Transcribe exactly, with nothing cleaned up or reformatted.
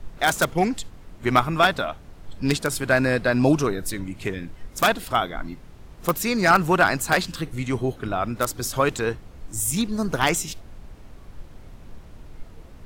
Erster Punkt, wir machen weiter. Nicht, dass wir deine, dein Mojo jetzt irgendwie killen. Zweite Frage, Ami. Vor zehn Jahren wurde ein Zeichentrickvideo hochgeladen, das bis heute siebenunddreißig